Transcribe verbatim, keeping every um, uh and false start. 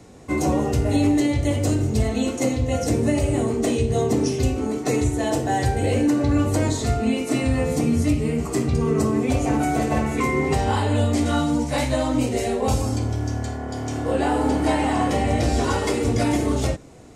Il mettait toute réalité perturbée, on dit dans le chien pour que ça parlait. Et nous l'on fâche, il tire le fusil, les couteaux l'ennui, ça fait la figure. Alors non, on peut dormir des rois, oh là on peut aller.